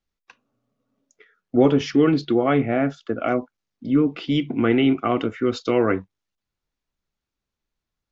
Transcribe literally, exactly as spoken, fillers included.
What assurance do I have that I'll you'll keep my name out of your story?